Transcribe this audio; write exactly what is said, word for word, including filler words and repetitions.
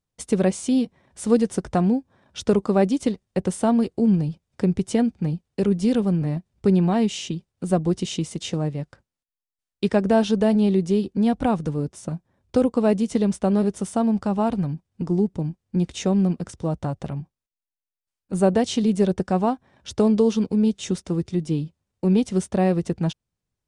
В России сводится к тому, что руководитель – это самый умный, компетентный, эрудированный, понимающий, заботящийся человек. И когда ожидания людей не оправдываются, то руководителем становится самым коварным, глупым, никчемным эксплуататором. Задача лидера такова, что он должен уметь чувствовать людей, уметь выстраивать отношения.